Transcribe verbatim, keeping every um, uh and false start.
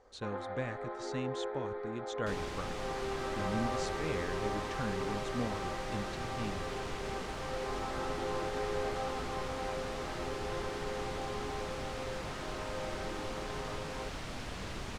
themselves back at the same spot they had started from, and in despair they returned once more empty-handed.